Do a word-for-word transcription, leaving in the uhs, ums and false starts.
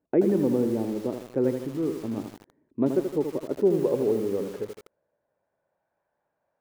ꯑꯩꯅ ꯃꯃꯜ ꯌꯥꯝꯂꯕ ꯀꯂꯦꯛꯇꯤꯕꯜ ꯑꯃ ꯃꯁꯛ ꯊꯣꯛꯄ ꯑꯇꯣꯡꯕ ꯑꯃ ꯑꯣꯏꯅ ꯌꯣꯟꯈ꯭ꯔꯦ꯫